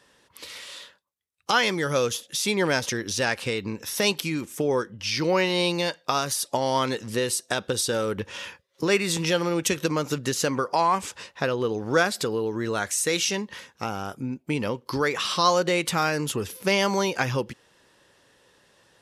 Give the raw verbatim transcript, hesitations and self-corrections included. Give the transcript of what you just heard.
I am your host, Senior Master Zach Hayden. Thank you for joining us on this episode. Ladies and gentlemen, we took the month of December off, had a little rest, a little relaxation, uh, you know, great holiday times with family. I hope